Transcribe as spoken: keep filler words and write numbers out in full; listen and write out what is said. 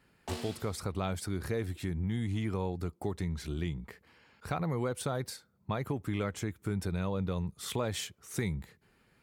podcast gaat luisteren, geef ik je nu hier al de kortingslink. Ga naar mijn website michael pilarczyk punt n l en dan slash think.